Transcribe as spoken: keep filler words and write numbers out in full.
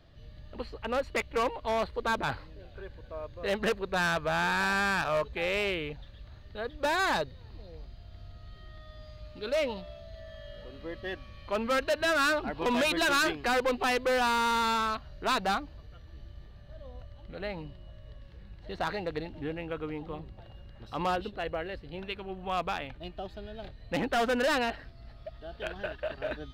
Tapos ano, Spectrum o Sputaba? Siyempre Futaba. Siyempre Futaba. Okay. Not bad. Galing. Converted. Converted lang ha. Homemade lang ha. Carbon fiber uh, rod ha. Galing. Kasi sa akin gagawin, yun yung gagawin ko. Ang mahal itong fiberless. Hindi ka po bumaba eh. nine thousand na lang. nine thousand na lang ha. Dati mahal.